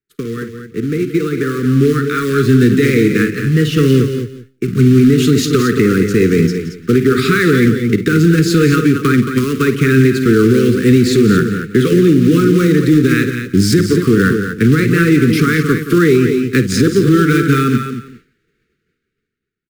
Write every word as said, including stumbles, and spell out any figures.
forward, it may feel like there are more hours in the day, that initial, when you initially start daylight savings. But if you're hiring, it doesn't necessarily help you find qualified candidates for your roles any sooner. There's only one way to do that, ZipRecruiter. And right now you can try it for free at ZipRecruiter dot com.